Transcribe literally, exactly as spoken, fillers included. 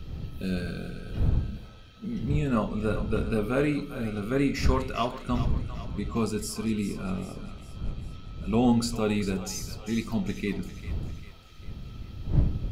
you know, the, the, the very uh, the very short outcome, because it's really a, a long study that's really complicated.